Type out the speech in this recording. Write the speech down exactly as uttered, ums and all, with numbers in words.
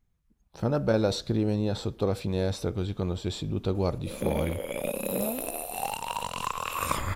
Fa una bella scrivania sotto la finestra, così quando sei seduta guardi fuori.